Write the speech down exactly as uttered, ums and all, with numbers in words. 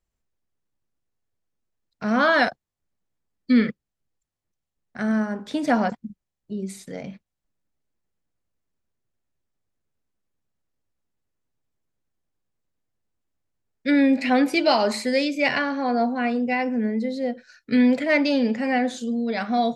啊，嗯啊，听起来好像有意思哎。嗯，长期保持的一些爱好的话，应该可能就是嗯，看看电影、看看书，然后